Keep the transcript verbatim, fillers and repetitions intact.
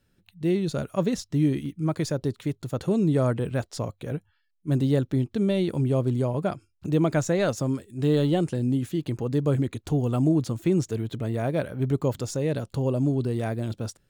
Det är ju så här, ja visst, det är ju, man kan ju säga att det är ett kvitto för att hon gör det rätt saker. Men det hjälper ju inte mig om jag vill jaga. Det man kan säga, som det jag egentligen är nyfiken på, det är bara hur mycket tålamod som finns där ute bland jägare. Vi brukar ofta säga det, att tålamod är jägarens bästa